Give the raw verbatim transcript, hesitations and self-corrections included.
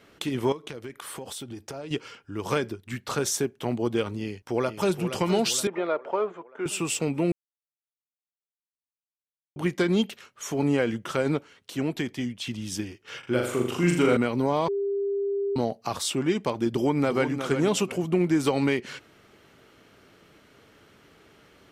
qui évoque avec force détail le raid du treize septembre dernier. Pour la presse d'outre-Manche, c'est bien la preuve que ce sont donc britanniques fournis à l'Ukraine qui ont été utilisés. La flotte russe de la mer Noire, harcelée par des drones navals ukrainiens, se trouve donc désormais